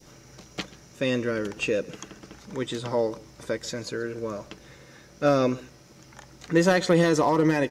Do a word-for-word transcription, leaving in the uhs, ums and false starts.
fan driver chip, which is a Hall effect sensor as well. Um, this actually has an automatic